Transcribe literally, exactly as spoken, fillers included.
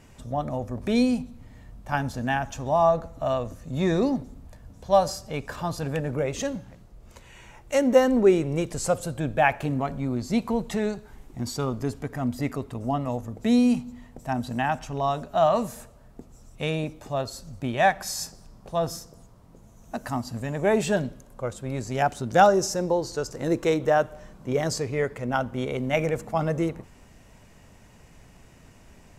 It's one over b times the natural log of u plus a constant of integration. And then we need to substitute back in what u is equal to. And so this becomes equal to one over b times the natural log of a plus bx plus a constant of integration. Of course, we use the absolute value symbols just to indicate that the answer here cannot be a negative quantity.